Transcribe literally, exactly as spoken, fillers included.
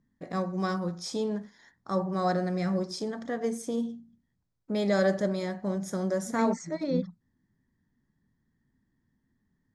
alguma rotina, alguma hora na minha rotina para ver se melhora também a condição da É saúde. isso aí.